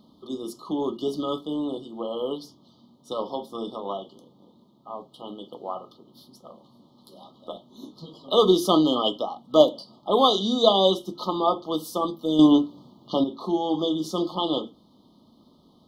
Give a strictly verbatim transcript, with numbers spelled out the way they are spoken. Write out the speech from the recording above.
It'll be this cool gizmo thing that he wears, so hopefully he'll like it. I'll try and make it waterproof, so yeah, but it'll be something like that. But I want you guys to come up with something kind of cool, maybe some kind of